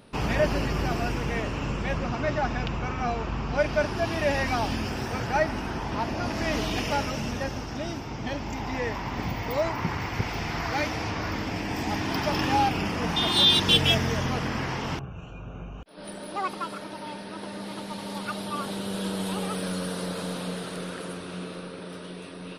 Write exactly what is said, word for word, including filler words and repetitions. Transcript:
मेरे से जितना हो सके मैं तो हमेशा हेल्प कर रहा हूँ और करते भी रहेगा। और गाइस आप लोग भी ऐसा लोग मिले तो प्लीज़ हेल्प कीजिए। तो गाइस आपका प्यार